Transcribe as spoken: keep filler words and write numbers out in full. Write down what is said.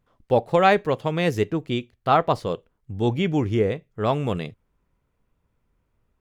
পখৰাই প্ৰথমে জেতুকীক তাৰ পাছত বগী বুঢ়ীয়ে ৰংমনে